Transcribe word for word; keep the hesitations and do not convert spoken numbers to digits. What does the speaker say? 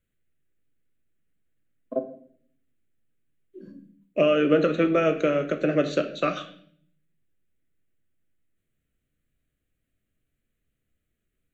اه، يبقى انت بتحب بقى ك- كابتن احمد السقا، صح؟